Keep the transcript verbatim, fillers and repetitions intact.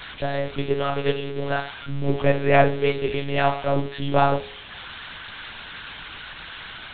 Stai girando una mujer realmente que me ha cautivado.